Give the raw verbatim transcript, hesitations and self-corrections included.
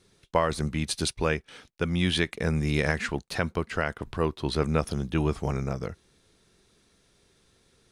bars and beats display. The music and the actual tempo track of Pro Tools have nothing to do with one another.